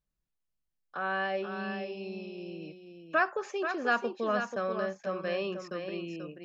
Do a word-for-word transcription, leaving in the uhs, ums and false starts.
Aí, para conscientizar a população, né, também sobre